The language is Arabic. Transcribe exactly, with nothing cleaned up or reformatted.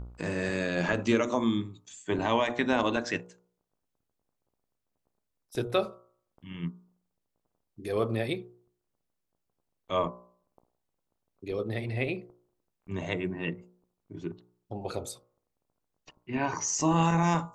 أه هدي رقم في الهوا كده، هقول لك ستة. ستة. امم جواب نهائي. اه. جواب نهائي نهائي. نهائي نهائي. هم خمسة. يا خسارة.